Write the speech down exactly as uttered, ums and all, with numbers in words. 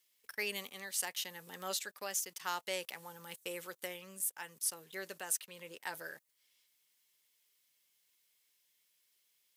create an intersection of my most requested topic and one of my favorite things. And so you're the best community ever.